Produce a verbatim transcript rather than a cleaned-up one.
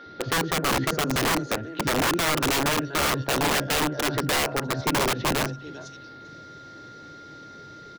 presencia de Sierra Maestra, la mano de la nuestra estaría tan transitada por destinos vecinas.